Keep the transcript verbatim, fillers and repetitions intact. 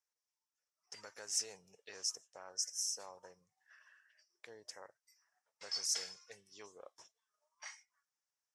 The magazine is the best-selling guitar magazine in Europe.